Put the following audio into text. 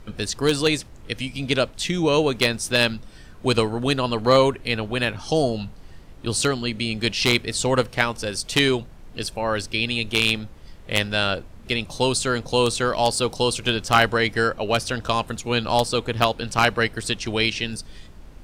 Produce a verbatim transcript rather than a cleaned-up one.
Memphis Grizzlies. If you can get up two oh against them with a win on the road and a win at home, you'll certainly be in good shape. It sort of counts as two as far as gaining a game and uh, getting closer and closer, also closer to the tiebreaker. A Western Conference win also could help in tiebreaker situations.